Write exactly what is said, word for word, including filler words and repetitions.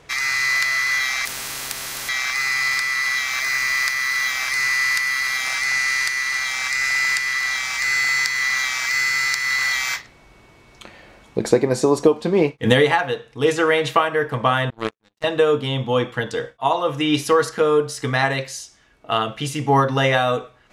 Looks like an oscilloscope to me. And there you have it, laser rangefinder combined with Nintendo Game Boy printer. All of the source code, schematics, um, P C board layout,